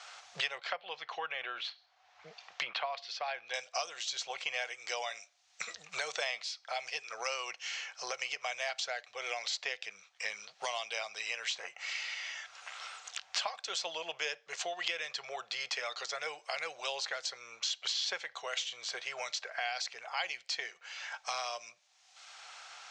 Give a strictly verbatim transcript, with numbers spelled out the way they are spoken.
you know, a couple of the coordinators being tossed aside, and then others just looking at it and going, no thanks, I'm hitting the road. Let me get my knapsack and put it on a stick and, and run on down the interstate. Talk to us a little bit before we get into more detail, because I know I know Will's got some specific questions that he wants to ask, and I do too. Um,